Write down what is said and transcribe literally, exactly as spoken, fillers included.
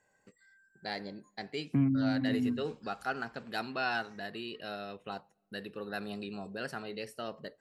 Dan nanti hmm. uh, dari situ bakal nangkep gambar dari uh, plat dari program yang di mobile sama di desktop.